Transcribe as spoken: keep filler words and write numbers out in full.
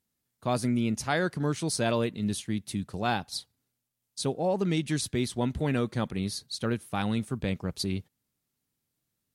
causing the entire commercial satellite industry to collapse. So all the major Space one point oh companies started filing for bankruptcy.